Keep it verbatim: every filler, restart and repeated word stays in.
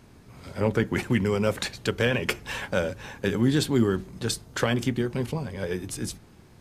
I don't think we, we knew enough to, to panic. Uh, we just we were just trying to keep the airplane flying. It's it's